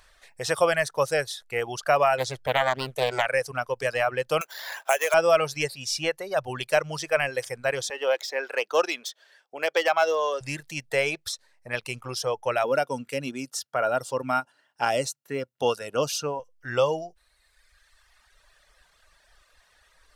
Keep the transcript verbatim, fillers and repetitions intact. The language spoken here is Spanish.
Ese joven escocés que buscaba desesperadamente en la red una copia de Ableton ha llegado a los diecisiete y a publicar música en el legendario sello Excel Recordings, un E P llamado Dirty Tapes, en el que incluso colabora con Kenny Beats para dar forma a este poderoso low.